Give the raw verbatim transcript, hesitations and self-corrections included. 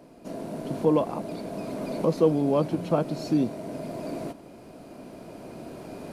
to follow up. Also, we want to try to see